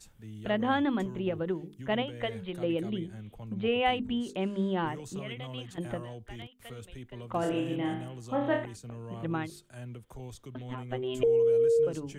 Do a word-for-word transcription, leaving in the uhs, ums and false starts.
ಪ್ರಧಾನಮಂತ್ರಿಯವರು ಕರೈಕಲ್ ಜಿಲ್ಲೆಯಲ್ಲಿ ಜೆಐಪಿಎಂಇಆರ್ ಎರಡನೇ ಹಂತದ ಕಾಲೇಜಿನ ಹೊಸ ನಿರ್ಮಾಣ